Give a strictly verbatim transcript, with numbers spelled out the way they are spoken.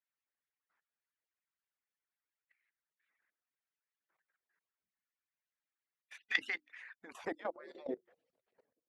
Sí, en serio, fue